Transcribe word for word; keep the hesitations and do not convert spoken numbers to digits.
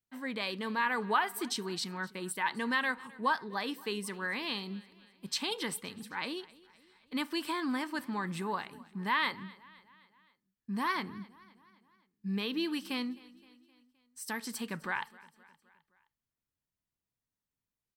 every day, no matter what situation we're faced at, no matter what life phase we're in, it changes things, right? And if we can live with more joy, then, then maybe we can start to take a breath